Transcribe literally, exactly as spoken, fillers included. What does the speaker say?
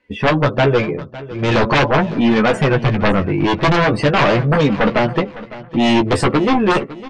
Yo con tal de que me lo como y me parece que no es tan importante. Y después no, dice, no, es muy importante. Y me sorprendió